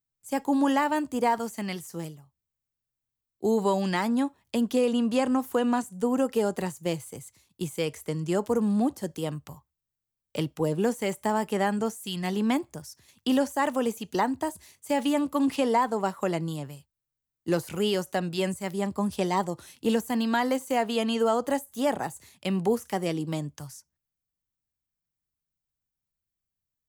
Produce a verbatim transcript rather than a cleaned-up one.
se acumulaban tirados en el suelo. Hubo un año en que el invierno fue más duro que otras veces y se extendió por mucho tiempo. El pueblo se estaba quedando sin alimentos y los árboles y plantas se habían congelado bajo la nieve. Los ríos también se habían congelado y los animales se habían ido a otras tierras en busca de alimentos.